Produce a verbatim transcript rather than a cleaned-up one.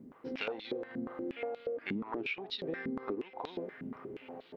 стою и машу тебе руку.